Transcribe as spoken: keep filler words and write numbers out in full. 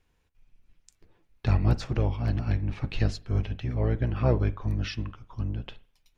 Damals wurde auch eine eigene Verkehrsbehörde, die Oregon Highway Commission, gegründet.